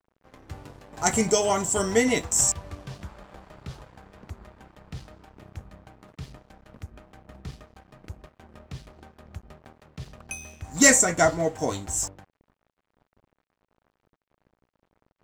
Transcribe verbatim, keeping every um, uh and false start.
I can go on for minutes. Yes, I got more points.